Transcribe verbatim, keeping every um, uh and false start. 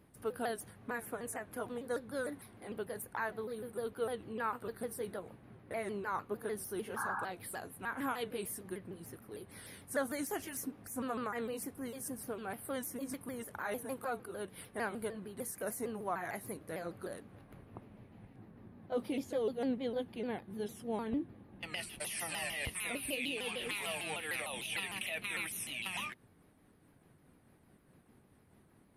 because my friends have told me they're good, and because I believe they're good, not because they don't. And not because Leisure Suck likes. That's not how I base good musically. So these are just some of my musicallys, and some of my first musicallys I think are good, and I'm going to be discussing why I think they are good. Okay, so we're going to be looking at this one. Okay, here it is.